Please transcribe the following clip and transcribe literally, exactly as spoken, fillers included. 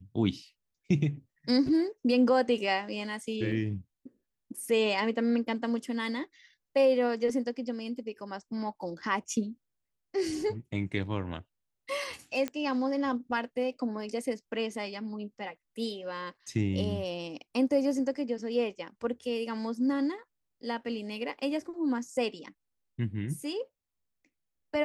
Uy. Uh-huh, bien gótica, bien así. Sí. Sí, a mí también me encanta mucho Nana, pero yo siento que yo me identifico más como con Hachi. ¿En qué forma? Es que, digamos, en la parte de cómo ella se expresa, ella es muy hiperactiva. Sí. Eh, entonces yo siento que yo soy ella, porque, digamos, Nana, la pelinegra, ella es como más seria, uh-huh. ¿sí? Pero